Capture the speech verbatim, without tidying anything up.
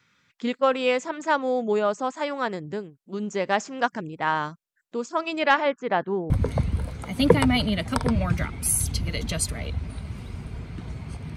길거리에 삼삼오오 모여서 사용하는 등 문제가 심각합니다. 또 성인이라 할지라도 I think I might need a couple more drops to get it just right.